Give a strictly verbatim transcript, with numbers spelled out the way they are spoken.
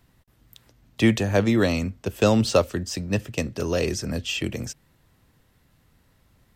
Due to heavy rain, the film suffered significant delays in its shooting.